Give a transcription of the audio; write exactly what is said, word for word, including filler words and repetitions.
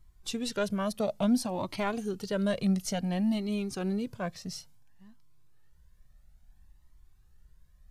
typisk også meget stor omsorg og kærlighed, det der med at invitere den anden ind i ens onanipraksis. Ja.